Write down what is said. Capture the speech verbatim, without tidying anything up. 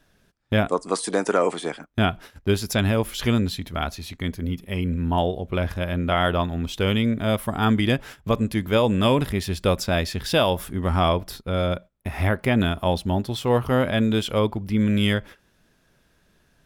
Ja. Wat, wat studenten daarover zeggen. Ja, dus het zijn heel verschillende situaties. Je kunt er niet één mal op leggen en daar dan ondersteuning uh, voor aanbieden. Wat natuurlijk wel nodig is, is dat zij zichzelf überhaupt uh, herkennen als mantelzorger en dus ook op die manier